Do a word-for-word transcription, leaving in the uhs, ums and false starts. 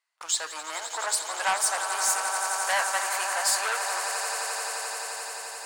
El procediment correspondrà al servici de verificació i